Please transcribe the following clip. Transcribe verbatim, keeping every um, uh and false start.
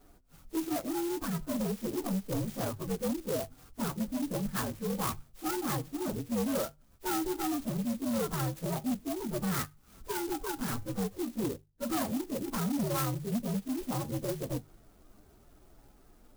这是英英大赛的十一名选手会被终结，在一天前跑出的三秒七五的记录，让对方的成绩记录保持了一千米不大。这样的做法不够刺激，不过因此一百米完形成新球也被写被